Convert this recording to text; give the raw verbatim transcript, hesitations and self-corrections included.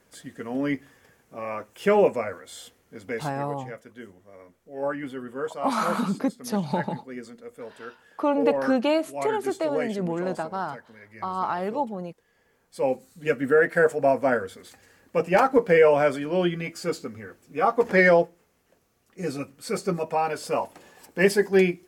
So you can only uh, kill a virus is basically 봐요. what you have to do. Uh, or use a reverse osmosis system, which technically isn't a filter. 그런데 그게 스트레스 때문인지 모르다가 아, 알고 보니까. So you have to be very careful about viruses. But the Aquapail has a little unique system here. The Aquapail is a system upon itself. Basically,